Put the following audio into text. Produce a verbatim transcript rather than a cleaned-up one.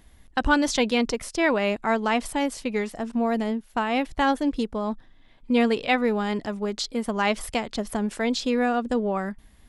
Upon this gigantic stairway are life-size figures of more than five thousand people, nearly every one of which is a life sketch of some French hero of the war.